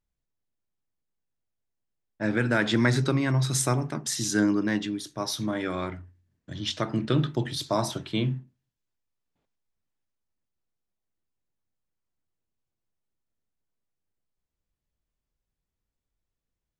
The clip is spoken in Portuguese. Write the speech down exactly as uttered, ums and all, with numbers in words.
É verdade, mas eu também a nossa sala tá precisando, né, de um espaço maior. A gente tá com tanto pouco espaço aqui.